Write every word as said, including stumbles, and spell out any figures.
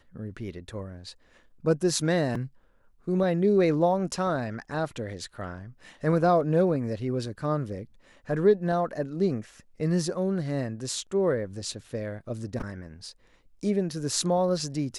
repeated Torres. But this man, whom I knew a long time after his crime, and without knowing that he was a convict, had written out at length in his own hand the story of this affair of the diamonds, even to the smallest detail.